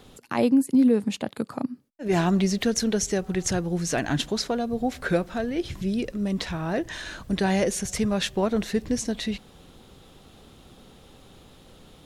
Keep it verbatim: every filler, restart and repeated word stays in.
eigens in die Löwenstadt gekommen. Wir haben die Situation, dass der Polizeiberuf ist ein anspruchsvoller Beruf, körperlich wie mental. Und daher ist das Thema Sport und Fitness natürlich